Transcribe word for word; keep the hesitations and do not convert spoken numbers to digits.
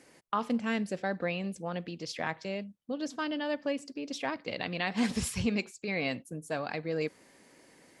oftentimes if our brains want to be distracted, we'll just find another place to be distracted. I mean, I've had the same experience. And so I really